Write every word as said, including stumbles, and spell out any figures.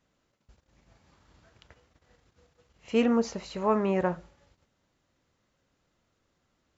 фильмы со всего мира